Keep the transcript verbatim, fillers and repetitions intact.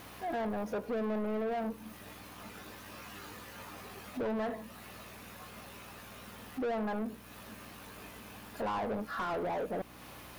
อ่านหนังสือพิมพ์วันนี้หรือยังดูไหมเรื่องนั้นกลายเป็นข่าวใหญ่ไป